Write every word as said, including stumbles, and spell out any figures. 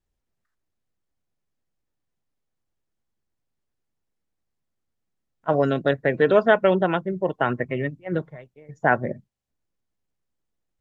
Ah, bueno, perfecto. Y tú vas a hacer la pregunta más importante que yo entiendo que hay que saber.